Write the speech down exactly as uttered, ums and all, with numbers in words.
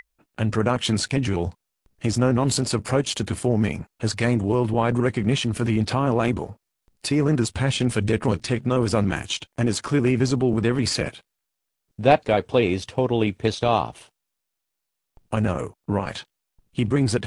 and production schedule. His no-nonsense approach to performing has gained worldwide recognition for the entire label. Till Lindeman's passion for Detroit techno is unmatched and is clearly visible with every set. That guy plays totally pissed off. I know, right? He brings it.